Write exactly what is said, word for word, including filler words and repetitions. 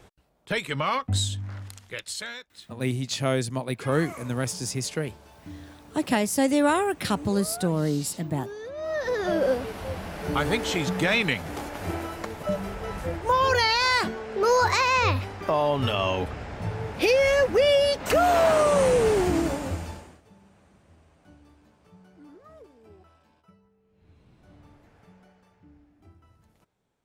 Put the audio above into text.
Take your marks. Get set. He chose Motley Crue, and the rest is history. Okay, so there are a couple of stories about... I think she's gaining. More air! More air! Oh, no. Here we go!